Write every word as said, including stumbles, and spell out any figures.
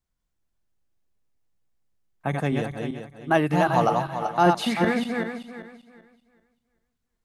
还可以，可以，那就太好了啊！其实。